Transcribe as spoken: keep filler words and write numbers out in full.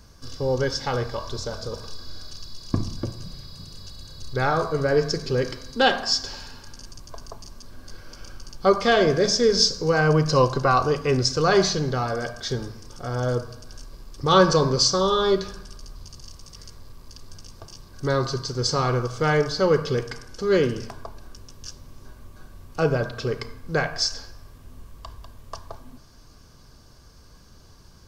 for this helicopter setup. Now I'm ready to click next. Okay, this is where we talk about the installation direction. Uh, mine's on the side, mounted to the side of the frame, so we click three and then click next.